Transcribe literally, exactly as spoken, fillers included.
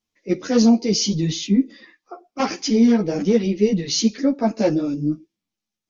est présenté ci-dessus à partir d'un dérivé de cyclopentanone.